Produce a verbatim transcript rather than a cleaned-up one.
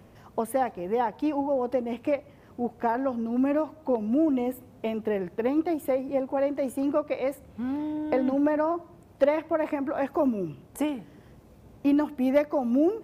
O sea que de aquí, Hugo, vos tenés que buscar los números comunes entre el treinta y seis y el cuarenta y cinco, que es mm. el número tres, por ejemplo, es común. Sí. Y nos pide común